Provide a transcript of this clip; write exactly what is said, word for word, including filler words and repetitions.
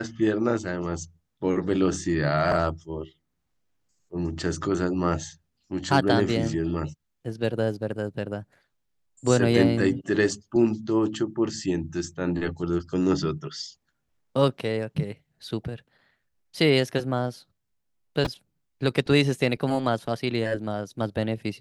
las piernas, además, por velocidad, por, por muchas cosas más, muchos Ah, también. beneficios más. Es verdad, es verdad, es verdad. Bueno, y setenta y en... tres punto ocho por ciento están de acuerdo con nosotros. Ok, ok, súper. Sí, es que es más, pues, lo que tú dices tiene como más facilidades, más, más beneficios.